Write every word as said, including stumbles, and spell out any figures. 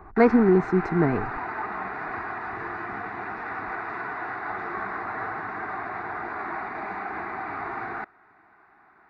Let him listen to me.